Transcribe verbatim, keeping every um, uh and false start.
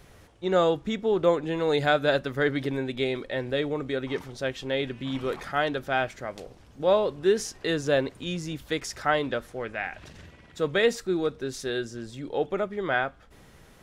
you know, people don't generally have that at the very beginning of the game, and they want to be able to get from section A to B, but kind of fast travel. Well, this is an easy fix kind of for that. So basically what this is, is you open up your map,